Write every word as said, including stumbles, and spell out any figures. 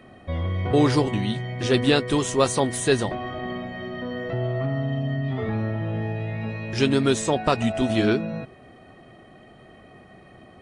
Aujourd'hui, j'ai bientôt soixante-seize ans. Je ne me sens pas du tout vieux.